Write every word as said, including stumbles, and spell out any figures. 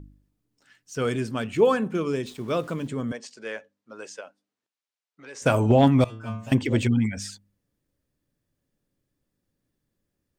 So it is my joy and privilege to welcome into our midst today, Melissa. Melissa, a warm welcome. Thank you for joining us.